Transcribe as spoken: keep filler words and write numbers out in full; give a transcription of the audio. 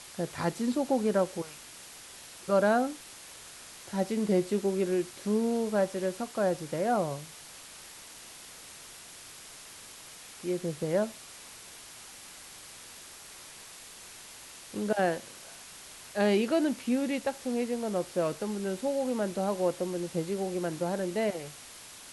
다진 소고기라고 이거랑 다진 돼지고기를 두 가지를 섞어야지 돼요. 이해되세요? 그러니까 에, 이거는 비율이 딱 정해진 건 없어요. 어떤 분은 소고기만도 하고 어떤 분은 돼지고기만도 하는데